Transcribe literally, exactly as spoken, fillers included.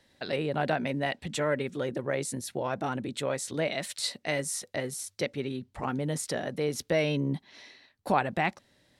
And I don't mean that pejoratively, the reasons why Barnaby Joyce left as as Deputy Prime Minister. There's been quite a back